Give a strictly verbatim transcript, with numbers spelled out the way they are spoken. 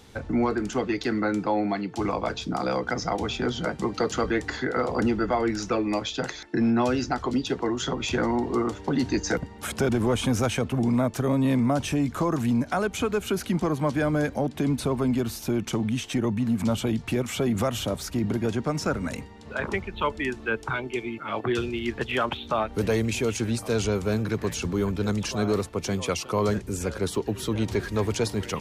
Młodym człowiekiem będą manipulować, no ale okazało się, że był to człowiek o niebywałych zdolnościach, no i znakomicie poruszał się w polityce. Wtedy właśnie zasiadł na tronie Maciej Korwin, ale przede wszystkim porozmawiamy o tym, co węgierscy czołgiści robili w naszej pierwszej warszawskiej Brygadzie Pancernej. Wydaje mi się oczywiste, że Węgry potrzebują dynamicznego rozpoczęcia szkoleń z zakresu obsługi tych nowoczesnych czołgów.